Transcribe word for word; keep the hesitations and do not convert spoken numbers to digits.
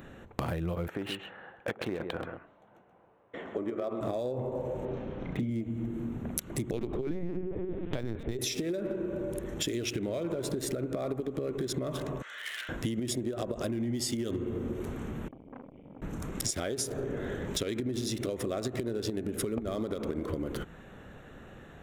beiläufig erklärte. Und wir werden auch die, die Protokolle ins Netz stellen. Das ist das erste Mal, dass das Land Baden-Württemberg das macht. Die müssen wir aber anonymisieren. Das heißt, Zeuge müssen sich darauf verlassen können, dass sie nicht mit vollem Namen da drin kommen.